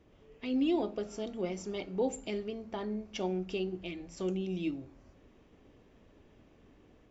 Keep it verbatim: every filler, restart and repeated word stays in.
I knew a person who has met both Alvin Tan Cheong Kheng and Sonny Liew